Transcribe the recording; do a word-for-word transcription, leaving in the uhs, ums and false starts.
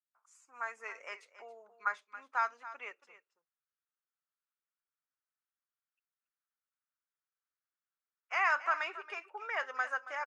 Mas é, é tipo mais pintado de preto. É, eu também fiquei com medo, mas até